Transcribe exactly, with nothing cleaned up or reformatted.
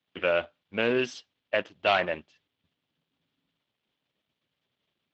Meuse et Dinant.